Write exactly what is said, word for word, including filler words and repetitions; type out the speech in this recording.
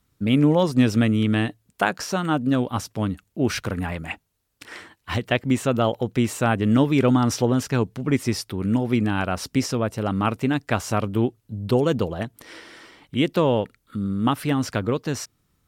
Minulosť nezmeníme, tak sa nad ňou aspoň uškrňajme. Aj tak by sa dal opísať nový román slovenského publicistu, novinára, spisovateľa Martina Kasardu Dole dole. Je to mafiánska groteska,